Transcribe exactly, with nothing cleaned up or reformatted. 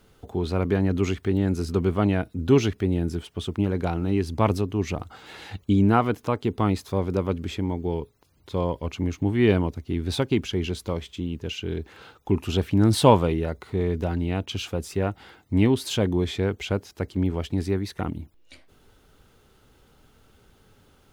zarabiania dużych pieniędzy, zdobywania dużych pieniędzy w sposób nielegalny jest bardzo duża. I nawet takie państwa, wydawać by się mogło, to o czym już mówiłem, o takiej wysokiej przejrzystości i też kulturze finansowej, jak Dania czy Szwecja, nie ustrzegły się przed takimi właśnie zjawiskami.